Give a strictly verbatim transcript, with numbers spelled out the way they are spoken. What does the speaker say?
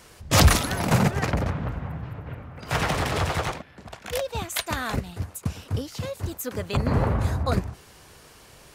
Wie wär's damit? Ich helfe dir zu gewinnen und